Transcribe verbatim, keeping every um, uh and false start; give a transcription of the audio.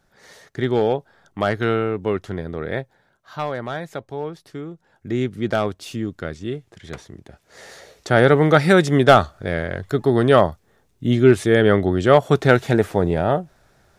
그리고 마이클 볼튼의 노래 How am I supposed to live without you까지 들으셨습니다. 자, 여러분과 헤어집니다. 네, 끝곡은요, 이글스의 명곡이죠. 호텔 캘리포니아.